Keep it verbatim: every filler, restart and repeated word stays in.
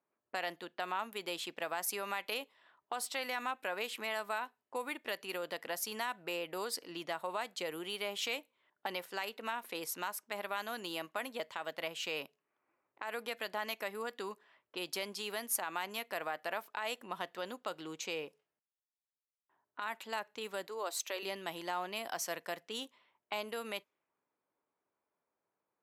પરંતુ તમામ વિદેશી પ્રવાસીઓ માટે ઓસ્ટ્રેલિયામાં પ્રવેશ મેળવવા કોવિડ પ્રતિરોધક રસીના બે ડોઝ લીધા હોવા જરૂરી રહેશે અને ફ્લાઇટમાં ફેસ માસ્ક પહેરવાનો નિયમ પણ યથાવત રહેશે. આરોગ્ય પ્રધાને કહ્યું હતું કે જનજીવન સામાન્ય કરવા તરફ આ એક મહત્વનું પગલું છે. આઠ લાખથી વધુ ઓસ્ટ્રેલિયન મહિલાઓને અસર કરતી એન્ડોમેટ